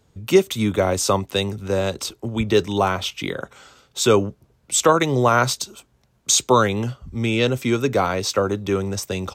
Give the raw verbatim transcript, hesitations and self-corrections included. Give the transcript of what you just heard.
gift you guys something that we did last year. So starting last spring, me and a few of the guys started doing this thing